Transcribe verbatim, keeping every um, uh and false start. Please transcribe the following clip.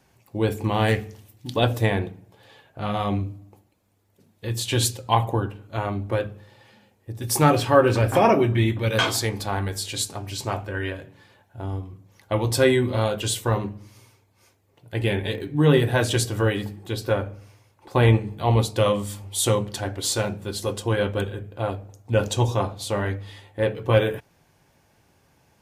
with my left hand. Um, it's just awkward, um, but it, it's not as hard as I thought it would be, but at the same time, it's just, I'm just not there yet. Um, I will tell you, uh, just from, again, it really, it has just a very, just a plain, almost Dove soap type of scent, this La Toya, but, it, uh, La Toja, sorry, it, but it,